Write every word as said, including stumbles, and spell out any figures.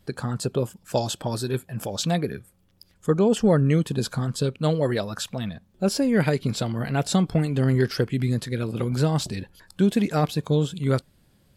the concept of false positive and false negative. For those who are new to this concept, don't worry, I'll explain it. Let's say you're hiking somewhere and at some point during your trip you begin to get a little exhausted. Due to the obstacles you have